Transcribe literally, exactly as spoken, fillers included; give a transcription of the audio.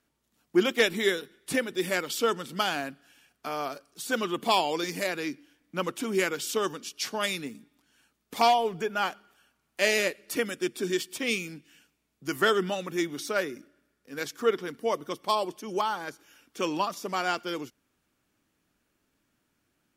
We look at here, Timothy had a servant's mind, uh, similar to Paul. And he had a, number two, he had a servant's training. Paul did not add Timothy to his team the very moment he was saved. And that's critically important because Paul was too wise to launch somebody out there that was